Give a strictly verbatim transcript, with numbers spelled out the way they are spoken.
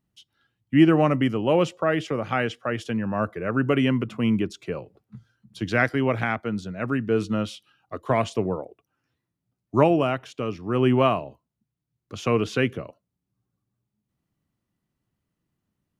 You either want to be the lowest price or the highest priced in your market. Everybody in between gets killed. It's exactly what happens in every business across the world. Rolex does really well, but so does Seiko.